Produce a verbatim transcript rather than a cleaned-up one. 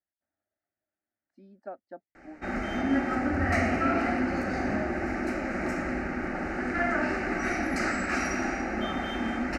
資質一般。